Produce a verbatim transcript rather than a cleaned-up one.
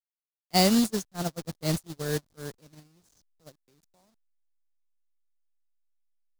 ends is kind of like a fancy word for innings for like baseball.